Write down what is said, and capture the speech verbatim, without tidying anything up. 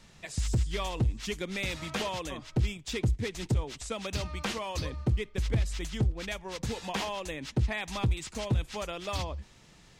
Y'allin', Jigga man be ballin', leave chicks pigeon-toed, some of them be crawlin'. Get the best of you whenever I put my all in. Have mommies callin' for the Lord.